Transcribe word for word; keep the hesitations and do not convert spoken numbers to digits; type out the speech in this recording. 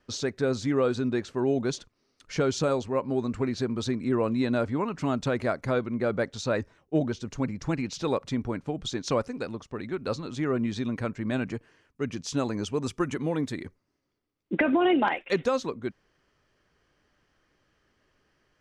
sector, Zero's index for August, shows sales were up more than twenty-seven percent year on year. Now, if you want to try and take out COVID and go back to, say, August of twenty twenty, it's still up ten point four percent. So I think that looks pretty good, doesn't it? Zero New Zealand country manager, Bridget Snelling, as well. As Bridget, morning to you. Good morning, Mike. It does look good.